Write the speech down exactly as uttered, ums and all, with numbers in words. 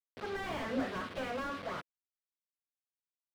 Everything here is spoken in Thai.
ข้างในอ่ะเหมือนรักแกมากกว่า